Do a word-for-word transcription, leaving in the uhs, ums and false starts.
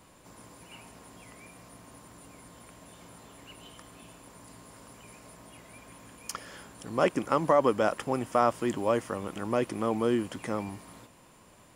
They're making, I'm probably about twenty-five feet away from it, and they're making no move to come